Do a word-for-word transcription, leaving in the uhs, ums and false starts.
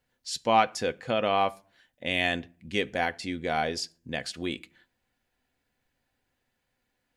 spot to cut off and get back to you guys next week.